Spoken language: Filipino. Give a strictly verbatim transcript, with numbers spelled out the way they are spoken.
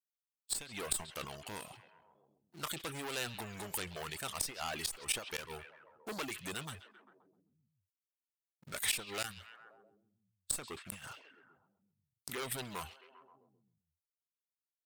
Seryosong tanong ko. Nakipaghiwalay ang Gonggong kay Monica kasi alis daw siya pero bumalik din naman. Bakasyon lang. Sagot niya. Girlfriend mo.